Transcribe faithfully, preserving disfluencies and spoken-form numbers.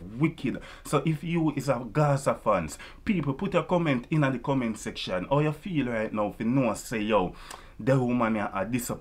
wicked. So if you is a Gaza fans, people put a comment in the comment section how you feel right now if you know say yo the woman are disappointed.